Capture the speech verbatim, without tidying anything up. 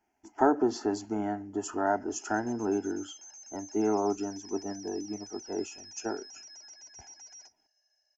Its purpose has been described as training leaders and theologians within the Unification Church.